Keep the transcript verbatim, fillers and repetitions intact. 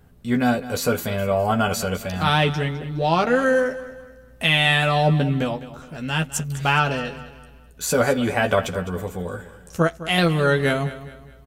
You're not a soda fan at all. I'm not a soda fan. I drink water and almond milk, and that's about it. So have you had Doctor Pepper before? Forever ago.